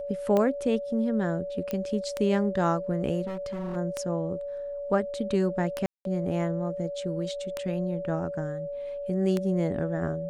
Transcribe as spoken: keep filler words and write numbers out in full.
Before taking him out, you can teach the young dog when eight or ten months old what to do by catching an animal that you wish to train your dog on and leading it around.